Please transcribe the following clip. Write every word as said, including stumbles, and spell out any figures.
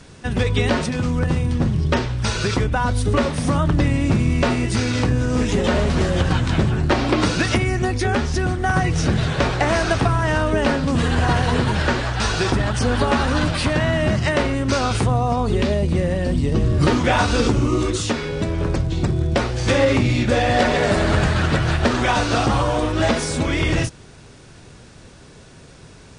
Begin to ring. The good vibes flow from me to you. Yeah, yeah. The evening turns to night, and the fire and moonlight. The dance of all who came before. Yeah, yeah, yeah. Who got the hooch, baby? Who got the only sweetest?